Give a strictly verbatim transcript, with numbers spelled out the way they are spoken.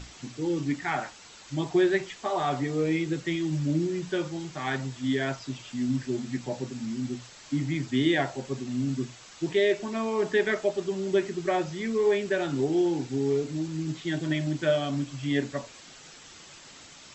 e tudo. E, cara, uma coisa que te falava, eu ainda tenho muita vontade de assistir um jogo de Copa do Mundo e viver a Copa do Mundo. Porque quando eu teve a Copa do Mundo aqui do Brasil, eu ainda era novo, eu não, não tinha também muita, muito dinheiro para